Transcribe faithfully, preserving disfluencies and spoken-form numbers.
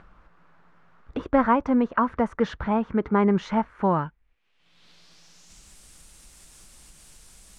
Ich bereite mich auf das Gespräch mit meinem Chef vor.